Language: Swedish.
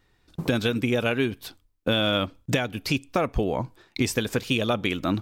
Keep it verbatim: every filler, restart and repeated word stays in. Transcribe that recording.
Den renderar ut uh, det du tittar på istället för hela bilden.